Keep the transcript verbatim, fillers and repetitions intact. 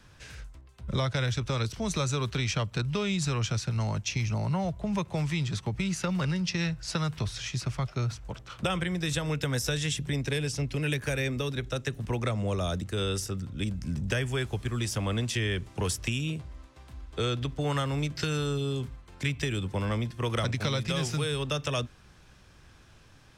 la care așteptăm răspuns la zero trei șapte doi zero șase nouă cinci nouă nouă. Cum vă convingeți copiii să mănânce sănătos și să facă sport? Da, am primit deja multe mesaje și printre ele sunt unele care îmi dau dreptate cu programul ăla, adică să îi dai voie copilului să mănânce prostii după un anumit criteriu, după un anumit program. Adică la tine sunt... voie odată la